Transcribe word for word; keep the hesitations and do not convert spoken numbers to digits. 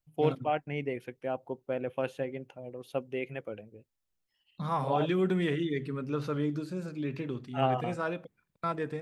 Fourth हाँ part नहीं देख सकते, आपको पहले फर्स्ट सेकंड थर्ड और सब देखने पड़ेंगे। हाँ, और हॉलीवुड में यही है कि मतलब सब एक दूसरे से रिलेटेड होती है और इतने हाँ सारे बना देते हैं